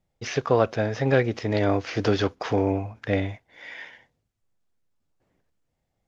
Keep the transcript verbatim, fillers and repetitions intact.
있을 것 같다는 생각이 드네요. 뷰도 좋고, 네.